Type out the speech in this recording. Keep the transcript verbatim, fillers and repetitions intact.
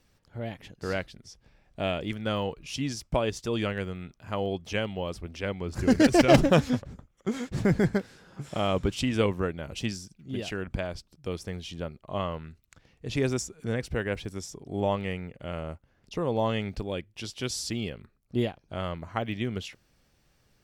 Her actions. Her actions. Uh, even though she's probably still younger than how old Jem was when Jem was doing this stuff. uh, but she's over it now. She's matured yeah. past those things she's done. Um, and she has this, in the next paragraph, she has this longing, uh, sort of a longing to, like, just, just see him. Yeah. Um, how do you do, Mister